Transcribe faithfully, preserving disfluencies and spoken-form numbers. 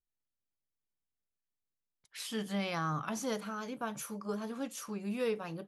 是这样，而且他一般出歌，他就会出一个粤语版，一个